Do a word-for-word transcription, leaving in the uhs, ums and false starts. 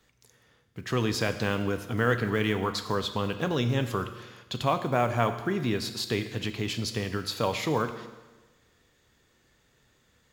Petrilli sat down with American Radio Works correspondent Emily Hanford to talk about how previous state education standards fell short